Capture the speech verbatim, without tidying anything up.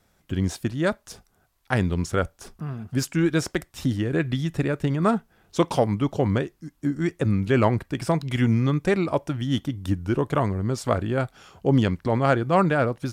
ytringsfrihet, eiendomsrett. Mm. Hvis du respekterer de tre tingene, så kan du komme uendelig langt, ikke sant? Grunnen til at vi ikke gidder å krangle med Sverige om Jämtland og Härjedalen, det er at hvis